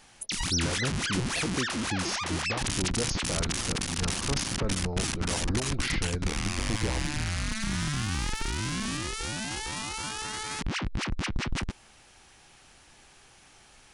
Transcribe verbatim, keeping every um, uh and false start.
La nature protectrice des bardeaux d'asphalte vient principalement de leur longue chaîne microgarnie.